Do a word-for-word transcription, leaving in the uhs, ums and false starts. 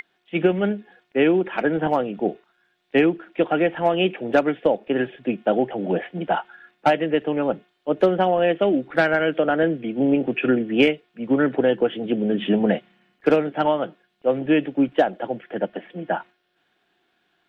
지금은 매우 다른 상황이고 매우 급격하게 상황이 종잡을 수 없게 될 수도 있다고 경고했습니다. 바이든 대통령은 어떤 상황에서 우크라이나를 떠나는 미국민 구출을 위해 미군을 보낼 것인지 묻는 질문에 그런 상황은 염두에 두고 있지 않다고 대답했습니다.